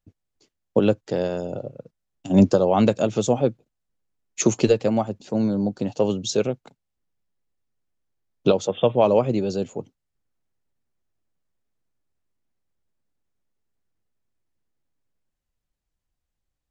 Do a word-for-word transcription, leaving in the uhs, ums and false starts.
اقول لك آه، يعني انت لو عندك ألف صاحب، شوف كده كام واحد فيهم ممكن يحتفظ بسرك. لو صفصفوا على واحد يبقى زي الفل.